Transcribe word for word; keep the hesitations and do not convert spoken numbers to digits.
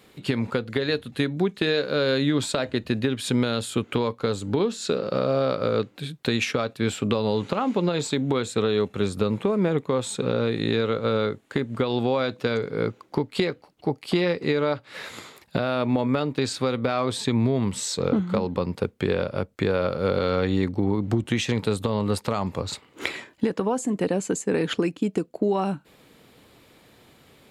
Tikim, kad galėtų tai būti, jūs sakėte, dirbsime su tuo, kas bus, tai šiuo atveju su Donaldu Trumpu, na, jisai buvęs yra jau prezidentu Amerikos ir kaip galvojate, kokie, kokie yra momentai svarbiausi mums, mhm. kalbant apie, apie, jeigu būtų išrinktas Donaldas Trumpas? Lietuvos interesas yra išlaikyti kuo